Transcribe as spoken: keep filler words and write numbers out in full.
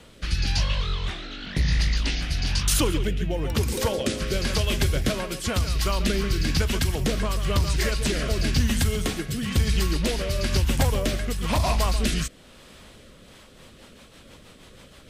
So you think you are a good fella? Then fella, get the hell out of town. Cause I'm made and you're never gonna walk out drown. So get down. All your teasers and your pleasers, you, you wanna, don't wanna. Ha ha, my